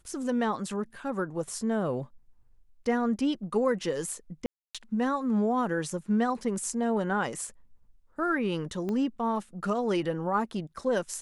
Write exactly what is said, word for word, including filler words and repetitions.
tops of the mountains were covered with snow. Down deep gorges dashed mountain waters of melting snow and ice, hurrying to leap off gullied and rocky cliffs